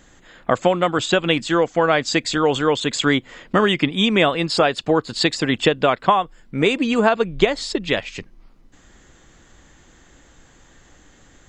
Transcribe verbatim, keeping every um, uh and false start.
Our phone number is seven eight zero, four nine six, zero zero six three. Remember, you can email inside sports at six thirty C H E D dot com. Maybe you have a guest suggestion.